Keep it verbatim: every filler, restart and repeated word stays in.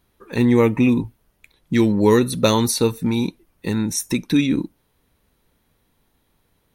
and you are glue. Your words bounce off me and stick to you.